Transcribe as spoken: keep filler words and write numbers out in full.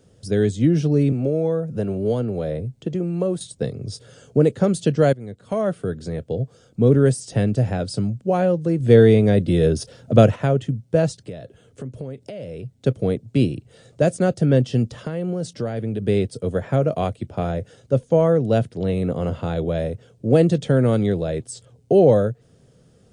There is usually more than one way to do most things. When it comes to driving a car, for example, motorists tend to have some wildly varying ideas about how to best get from point A to point B. That's not to mention timeless driving debates over how to occupy the far left lane on a highway, when to turn on your lights, or